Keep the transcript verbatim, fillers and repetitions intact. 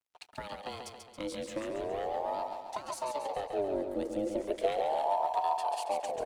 As you travel, take a side of the work with you through the day.